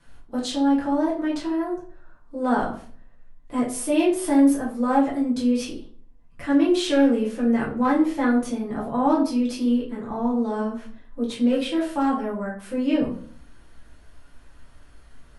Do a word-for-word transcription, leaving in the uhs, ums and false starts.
What shall I call it, my child? Love. That same sense of love and duty, coming surely from that one fountain of all duty and all love, which makes your Father work for you.